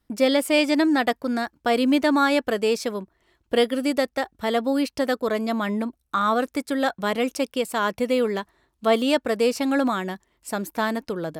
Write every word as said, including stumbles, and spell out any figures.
ജലസേചനം നടക്കുന്ന പരിമിതമായ പ്രദേശവും പ്രകൃതിദത്ത ഫലഭൂയിഷ്ഠത കുറഞ്ഞ മണ്ണും ആവർത്തിച്ചുള്ള വരൾച്ചയ്ക്ക് സാധ്യതയുള്ള വലിയ പ്രദേശങ്ങളുമാണ് സംസ്ഥാനത്തുള്ളത്.